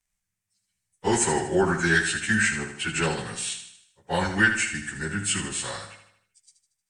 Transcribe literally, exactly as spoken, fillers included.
Otho ordered the execution of Tigellinus, upon which he committed suicide.